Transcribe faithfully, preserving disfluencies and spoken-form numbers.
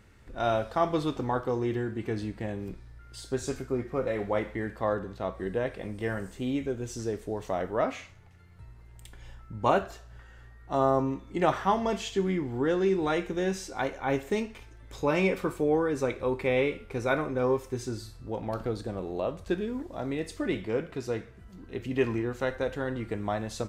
Uh, combos with the Marco Leader because you can specifically put a Whitebeard card to the top of your deck and guarantee that this is a four five rush. But, um, you know, how much do we really like this? I, I think playing it for four is like okay, because I don't know if this is what Marco's going to love to do. I mean, it's pretty good because like if you did Leader Effect that turn, you can minus something